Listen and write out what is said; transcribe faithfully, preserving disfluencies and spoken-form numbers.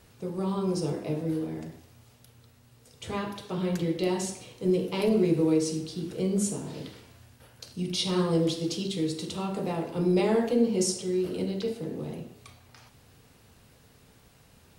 The wrongs are everywhere. Trapped behind your desk in the angry voice you keep inside, you challenge the teachers to talk about American history in a different way.